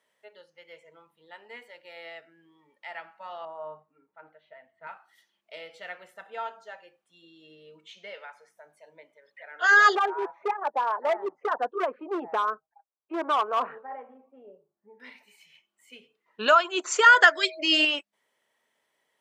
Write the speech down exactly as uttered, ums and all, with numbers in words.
credo svedese, non finlandese, che mh, era un po' fantascienza. E c'era questa pioggia che ti uccideva sostanzialmente perché erano ah l'hai iniziata l'hai eh. iniziata tu l'hai finita eh. io no no mi pare di sì mi pare di sì sì l'ho iniziata, quindi